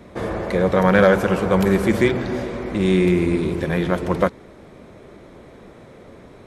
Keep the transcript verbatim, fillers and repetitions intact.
que de otra manera a veces resulta muy difícil, y tenéis las puertas